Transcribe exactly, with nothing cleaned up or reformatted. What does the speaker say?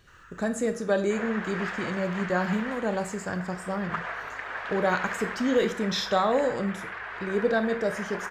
Du kannst dir jetzt überlegen, gebe ich die Energie dahin oder lasse ich es einfach sein? Oder akzeptiere ich den Stau und lebe damit, dass ich jetzt